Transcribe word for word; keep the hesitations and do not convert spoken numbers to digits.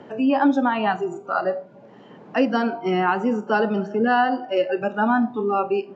أم جماعية عزيز الطالب. أيضا عزيز الطالب من خلال البرلمان الطلابي